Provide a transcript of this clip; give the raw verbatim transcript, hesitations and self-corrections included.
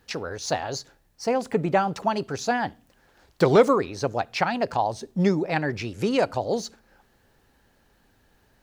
Manufacturer says sales could be down twenty percent. Deliveries of what China calls new energy vehicles